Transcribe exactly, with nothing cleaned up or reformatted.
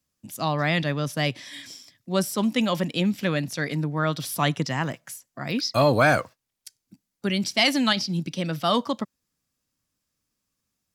all around, I will say, was something of an influencer in the world of psychedelics, right? Oh, wow. But in two thousand nineteen, he became a vocal